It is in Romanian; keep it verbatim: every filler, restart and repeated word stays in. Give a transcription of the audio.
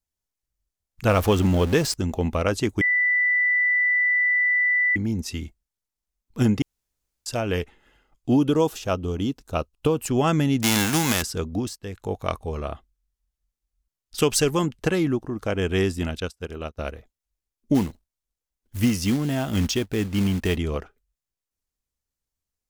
Dar a fost modest în comparație cu minții. În timp sale, Woodruff și-a dorit ca toți oamenii din lume să guste Coca-Cola. Să observăm trei lucruri care reies din această relatare. unu. Viziunea începe din interior.